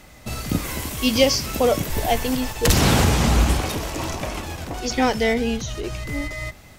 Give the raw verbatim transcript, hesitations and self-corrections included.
He just put up, I think he's, he's not there, he's fake.